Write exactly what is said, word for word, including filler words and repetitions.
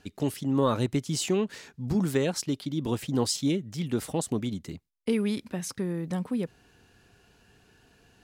Les confinements à répétition bouleversent l'équilibre financier d'Île-de-France Mobilité. Et oui, parce que d'un coup, il y a